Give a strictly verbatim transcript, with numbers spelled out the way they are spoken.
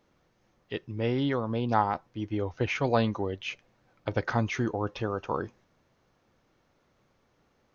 It may or may not be the official language of the country or territory.